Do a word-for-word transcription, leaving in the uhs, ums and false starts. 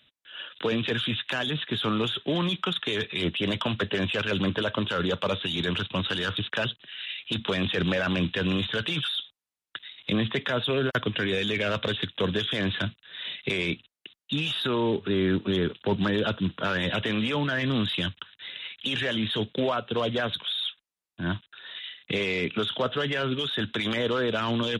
Pueden ser fiscales, que son los únicos que eh, tiene competencia realmente la Contraloría para seguir en responsabilidad fiscal, y pueden ser meramente administrativos. En este caso, la Contraloría Delegada para el sector defensa eh, hizo, eh, eh, por, atendió una denuncia y realizó cuatro hallazgos. ¿no? Eh, los cuatro hallazgos, el primero era uno de